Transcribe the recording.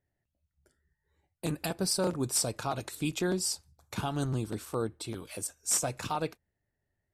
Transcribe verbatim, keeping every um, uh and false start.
An episode with psychotic features, commonly referred to as psychotic